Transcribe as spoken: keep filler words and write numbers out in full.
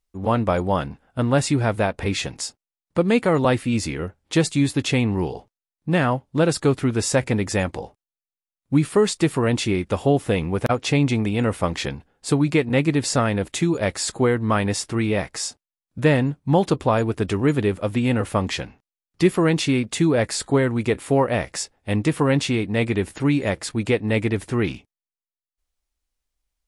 one by one, unless you have that patience. But make our life easier, just use the chain rule. Now, let us go through the second example. We first differentiate the whole thing without changing the inner function, so we get negative sign of two x squared minus three x. Then, multiply with the derivative of the inner function. Differentiate two x squared we get four x, and differentiate negative three x we get negative three.